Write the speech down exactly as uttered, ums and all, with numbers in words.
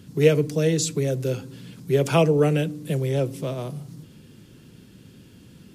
We have a place, we have the, we have how to run it, and we have uh,